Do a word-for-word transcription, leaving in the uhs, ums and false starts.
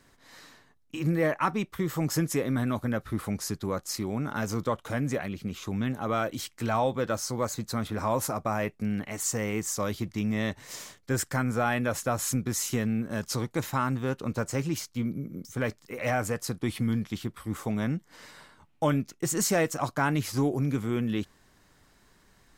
In der Abi-Prüfung sind Sie ja immerhin noch in der Prüfungssituation, also dort können Sie eigentlich nicht schummeln, aber ich glaube, dass sowas wie zum Beispiel Hausarbeiten, Essays, solche Dinge, das kann sein, dass das ein bisschen äh, zurückgefahren wird und tatsächlich die vielleicht eher ersetzt wird durch mündliche Prüfungen. Und es ist ja jetzt auch gar nicht so ungewöhnlich.